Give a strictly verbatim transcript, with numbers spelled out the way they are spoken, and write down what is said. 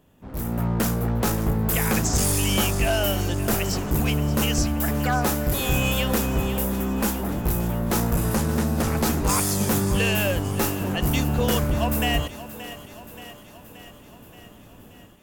Got a silly girl that tries to quit this record. Not too hard to learn a new chord or melody.